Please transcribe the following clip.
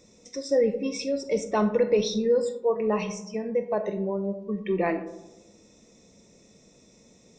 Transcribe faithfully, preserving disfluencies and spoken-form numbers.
Estos edificios están protegidos por la Gestión de Patrimonio Cultural.